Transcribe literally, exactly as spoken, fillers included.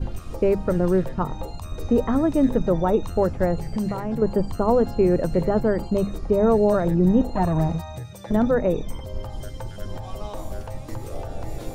escape from the rooftop. The elegance of the white fortress combined with the solitude of the desert makes Darawar a unique getaway. Number eight.